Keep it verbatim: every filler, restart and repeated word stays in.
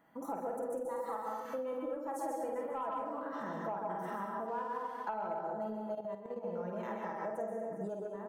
ต้องขอโทษจริงๆนะคะยังไงคุณลูกค้าเชิญไปนั่งรอที่ห้องอาหารก่อนนะคะเพราะว่าเอ่อในในนั้นอย่างน้อยเนี่ยอากาศก็จะเย็นนะ